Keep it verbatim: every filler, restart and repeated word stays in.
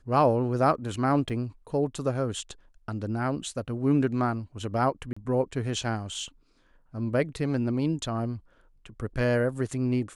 Raoul, without dismounting, called to the host and announced that a wounded man was about to be brought to his house, and begged him in the meantime to prepare everything needful